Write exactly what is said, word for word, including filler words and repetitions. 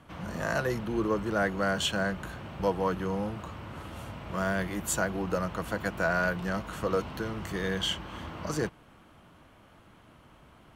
Elég durva világválságba vagyunk, meg itt száguldanak a fekete árnyak fölöttünk, és azért